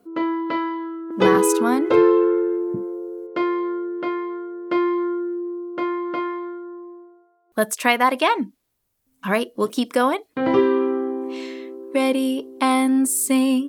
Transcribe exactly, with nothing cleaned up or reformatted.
Last one. Let's try that again. All right, we'll keep going. Ready and sing.